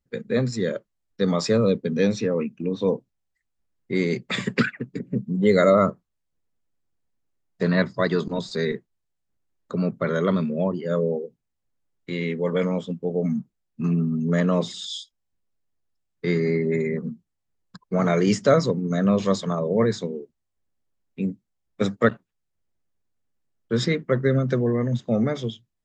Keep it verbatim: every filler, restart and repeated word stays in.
dependencia, demasiada dependencia o incluso eh, llegar a tener fallos, no sé, como perder la memoria o eh, volvernos un poco mm, menos eh, como analistas o menos razonadores o in- pues, prac- pues sí, prácticamente volvernos como mensos.